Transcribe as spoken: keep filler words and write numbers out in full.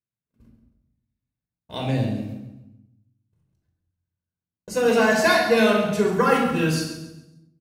Amen. So as I sat down to write this,